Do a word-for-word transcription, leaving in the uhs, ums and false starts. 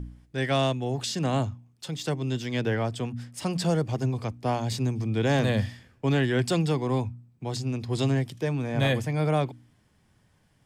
내가 뭐 혹시나 청취자분들 중에 내가 좀 상처를 받은 것 같다 하시는 분들은 네. 오늘 열정적으로 멋있는 도전을 했기 때문에 네. 라고 생각을 하고